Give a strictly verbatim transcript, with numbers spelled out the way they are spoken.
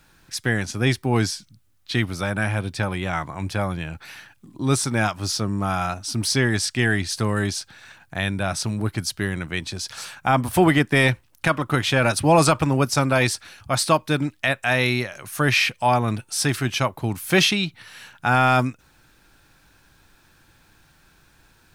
experience. So these boys, jeepers, they know how to tell a yarn. I'm telling you. Listen out for some uh, some serious, scary stories and uh, some wicked Spearing adventures. Um, before we get there, a couple of quick shout-outs. While I was up on the Whitsundays, I stopped in at a Fresh Island seafood shop called Fishy. Um,